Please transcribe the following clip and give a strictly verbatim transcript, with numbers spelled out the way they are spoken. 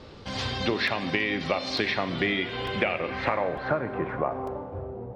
دوشنبه و سه شنبه در سراسر کشور.